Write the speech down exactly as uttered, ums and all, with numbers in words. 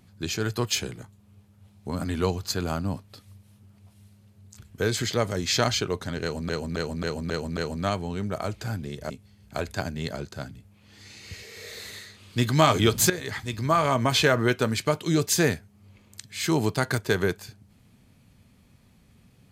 לשאלת עוד שאלה. הוא אומר, אני לא רוצה לענות. באיזשהו שלב האישה שלו כנראה עונה, עונה, עונה, עונה, עונה, עונה, ואומרים לה, אל תעני, אל תעני, אל תעני. נגמר, יוצא, נגמר מה שהיה בבית המשפט, הוא יוצא. שוב, אותה כתבת,